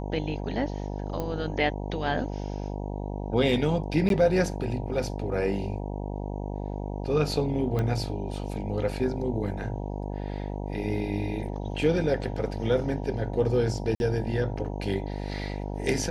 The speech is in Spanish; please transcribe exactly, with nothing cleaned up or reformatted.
películas o donde ha actuado? Bueno, tiene varias películas por ahí. Todas son muy buenas, su, su filmografía es muy buena. Eh, yo de la que particularmente me acuerdo es Bella de Día porque esa